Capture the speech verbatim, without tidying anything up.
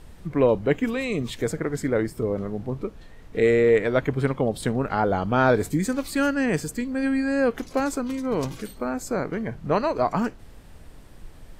ejemplo, Becky Lynch, que esa creo que sí la he visto en algún punto. Eh, es la que pusieron como opción uno. A la madre, estoy diciendo opciones. Estoy en medio video. ¿Qué pasa, amigo? ¿Qué pasa? Venga. No, no. Ay.